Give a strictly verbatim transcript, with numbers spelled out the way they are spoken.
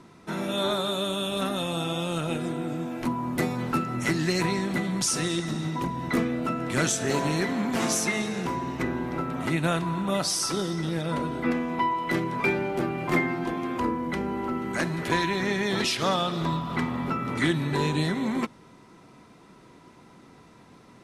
Ellerimsin, gözlerimsin, inanmazsın ya. Ben perişan günlerim